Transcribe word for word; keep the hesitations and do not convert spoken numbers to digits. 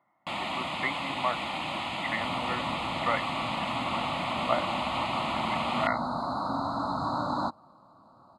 With faintly marked triangular stripes. Flat.